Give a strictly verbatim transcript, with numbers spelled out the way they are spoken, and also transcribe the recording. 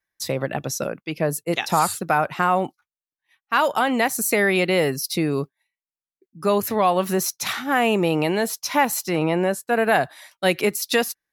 favorite episode because it yes. talks about how how unnecessary it is to go through all of this timing and this testing and this da da da. Like, it's just